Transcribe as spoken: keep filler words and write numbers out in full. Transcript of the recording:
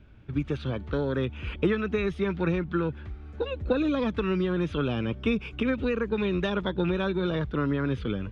viste esos actores, ellos no te decían, por ejemplo, ¿cuál es la gastronomía venezolana? ¿Qué, qué me puedes recomendar para comer algo de la gastronomía venezolana?